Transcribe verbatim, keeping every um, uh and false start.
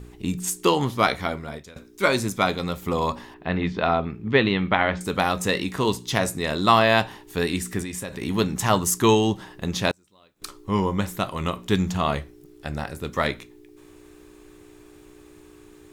He storms back home later, throws his bag on the floor, and he's um, really embarrassed about it. He calls Chesney a liar for because he said that he wouldn't tell the school, and Ches is like, "Oh, I messed that one up, didn't I?" And that is the break.